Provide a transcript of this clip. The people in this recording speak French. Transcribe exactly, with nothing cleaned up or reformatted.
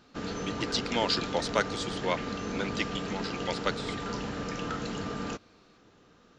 Mais éthiquement, je ne pense pas que ce soit, même techniquement, je ne pense pas que ce soit.